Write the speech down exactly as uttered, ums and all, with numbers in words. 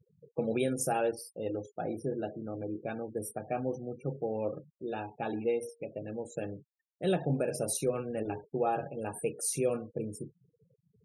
como bien sabes, eh, los países latinoamericanos destacamos mucho por la calidez que tenemos en, en la conversación, en el actuar, en la afección principal.